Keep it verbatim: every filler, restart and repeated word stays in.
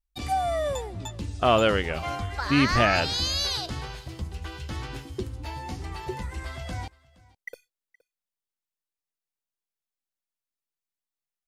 Oh, there we go. D-pad.